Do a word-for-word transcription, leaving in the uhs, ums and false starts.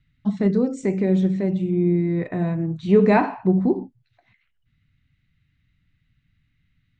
J'en fais d'autres, c'est que je fais du, euh, du yoga beaucoup.